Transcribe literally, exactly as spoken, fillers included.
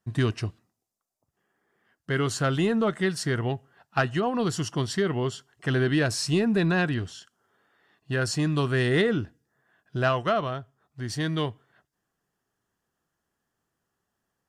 veintiocho. Pero saliendo aquel siervo, halló a uno de sus consiervos que le debía cien denarios, y haciendo de él, la ahogaba, diciendo: